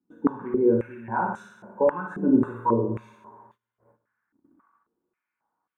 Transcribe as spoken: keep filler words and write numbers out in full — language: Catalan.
comprimides lineals, comes i semicolons.